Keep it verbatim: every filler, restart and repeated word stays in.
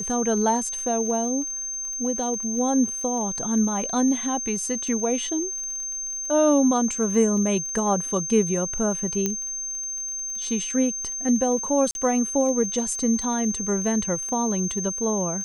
without a last farewell, without one thought on my unhappy situation? Oh, Montraville, may God forgive your perfidy!" She shrieked, and Belcour sprang forward just in time to prevent her falling to the floor.